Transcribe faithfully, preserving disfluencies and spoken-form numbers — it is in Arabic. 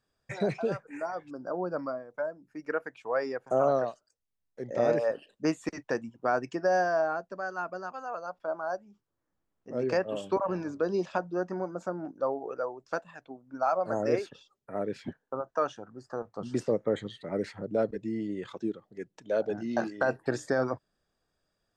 انا اللعب من اول لما فاهم في جرافيك شويه في حركه. اه انت عارف. آه دي الستة دي بعد كده قعدت بقى العب العب العب العب فاهم عادي. اللي ايوه كانت اه اسطوره بالنسبه لي لحد دلوقتي مو- مثلا لو لو اتفتحت وبنلعبها ما عارفها اتضايقش. عارفها. تلتاشر بيس بيس تلتاشر. تلتاشر عارفها، اللعبة دي خطيرة بجد، اللعبة دي. بتاعت كريستيانو.